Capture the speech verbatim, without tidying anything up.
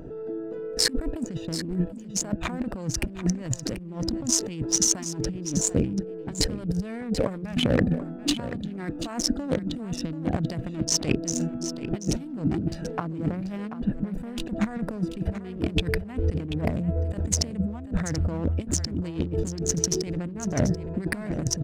Superposition is that particles can exist in multiple states simultaneously until observed or measured, challenging our classical intuition of definite states. Entanglement, on the other hand, refers to particles becoming interconnected in a way that the state of one particle instantly influences the state of another, regardless of